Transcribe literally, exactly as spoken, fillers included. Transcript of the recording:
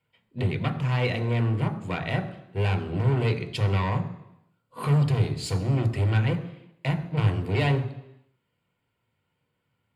để bắt hai anh em Rock và ép làm nô lệ cho nó. Không thể sống như thế mãi, ép bàn với anh.